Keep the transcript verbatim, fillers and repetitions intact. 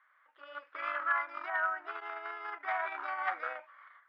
Kita menjauhi dan nyale